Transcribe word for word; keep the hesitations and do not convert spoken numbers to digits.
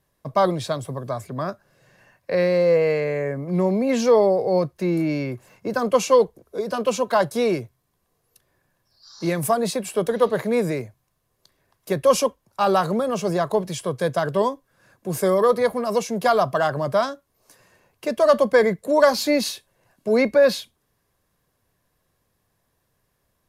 να πάρουν οι Suns στο πρωτάθλημα. Ε, νομίζω ότι ήταν τόσο, ήταν τόσο κακή η εμφάνισή του στο τρίτο παιχνίδι και τόσο αλλαγμένος ο διακόπτης στο τέταρτο, που θεωρώ ότι έχουν να δώσουν κι άλλα πράγματα. Και τώρα το περί κούρασης που είπες,